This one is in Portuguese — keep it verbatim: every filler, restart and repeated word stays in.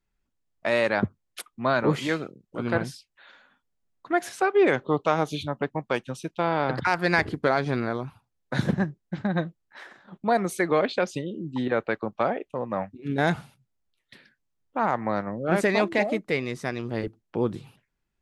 Era. Mano, e Oxi, eu, bom eu quero. demais. Como é que você sabia que eu tava assistindo Attack on Titan? Você Eu tá. tava vendo aqui pela janela. Mano, você gosta assim de Attack on Titan ou não? Né? Ah, mano, Não é sei nem o tão que é que bom. tem nesse anime aí. Podre.